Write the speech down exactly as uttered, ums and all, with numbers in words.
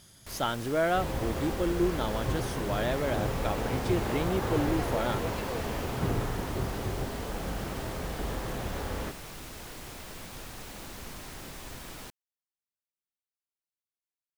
सांजवेळा भोगी पल्लू नांवाच्या सुवाळ्या वेळार कापणेचीं रेगी पल्लू फळां,